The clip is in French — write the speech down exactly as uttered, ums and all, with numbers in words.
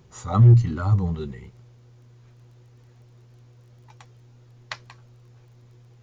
femme qui l'a abandonné.